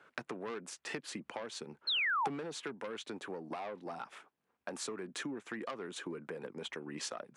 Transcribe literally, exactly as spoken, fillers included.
At the words tipsy parson, the minister burst into a loud laugh, and so did two or three others who had been at Mister Reeside's.